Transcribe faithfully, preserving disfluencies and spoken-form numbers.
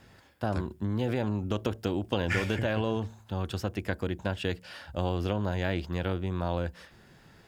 Tam tak. Neviem do tohto úplne do detailov, toho, čo sa týka korytnačiek. Zrovna ja ich nerobím, ale